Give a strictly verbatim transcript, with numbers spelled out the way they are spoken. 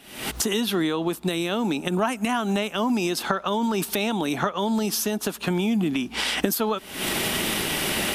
to Israel with Naomi. And right now, Naomi is her only family, her only sense of community. And so what